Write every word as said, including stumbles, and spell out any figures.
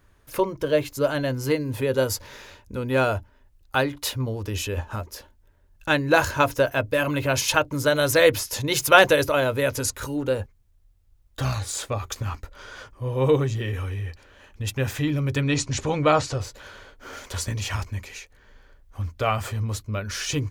Fundrecht so einen Sinn für das, nun ja, Altmodische hat. Ein lachhafter, erbärmlicher Schatten seiner selbst. Nichts weiter ist euer wertes Krude. Das war knapp. Oh je, oh je. Nicht mehr viel und mit dem nächsten Sprung war's das. Das nenne ich hartnäckig. Und dafür mussten mein Schinken